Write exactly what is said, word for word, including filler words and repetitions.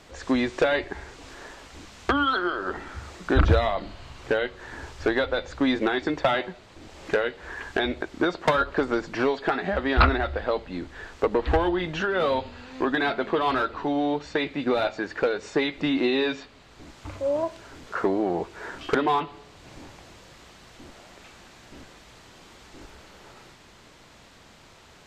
Squeeze tight. Good job. Okay, so you got that squeeze nice and tight. Okay, and this part, because this drill's kind of heavy, I'm going to have to help you. But before we drill, we're going to have to put on our cool safety glasses, because safety is cool. Cool. Put them on.